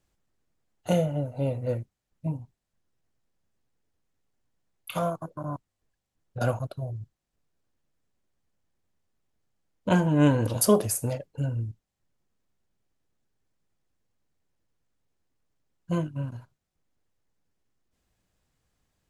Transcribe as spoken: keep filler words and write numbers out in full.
ええ、ええ、ええ。うん。ああ、なるほど。うんうん、そうですね。うん。うんうん。